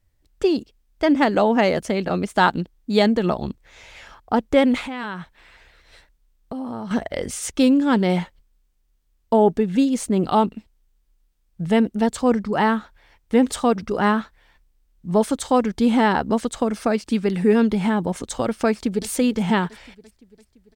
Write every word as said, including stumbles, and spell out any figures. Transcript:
Fordi den her lov her, jeg talte om i starten, janteloven, og den her åh, skingrende overbevisning om, hvem, hvad tror du, du er? Hvem tror du, du er? Hvorfor tror du det her? Hvorfor tror du folk, de vil høre om det her? Hvorfor tror du folk, de vil se det her?